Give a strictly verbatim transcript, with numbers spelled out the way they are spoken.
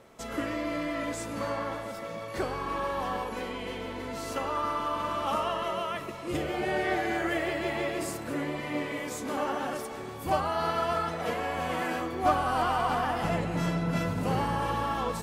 Christmas coming shine. Here is Christmas far and wide.